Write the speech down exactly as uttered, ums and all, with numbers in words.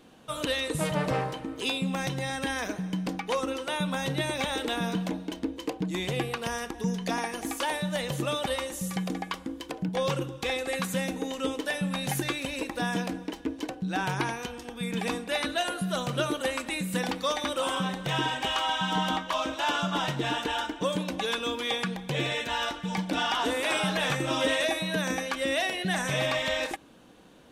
Y mañana por la mañana llena tu casa de flores, porque de seguro te visita la Virgen de los Dolores. Y dice el coro: mañana por la mañana, óyelo bien, llena tu casa llena, de flores, llena, llena.